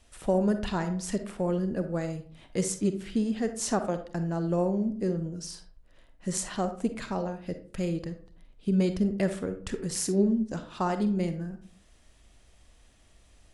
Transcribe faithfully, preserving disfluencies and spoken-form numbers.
Former times had fallen away, as if he had suffered a long illness. His healthy color had faded. He made an effort to assume the hearty manner.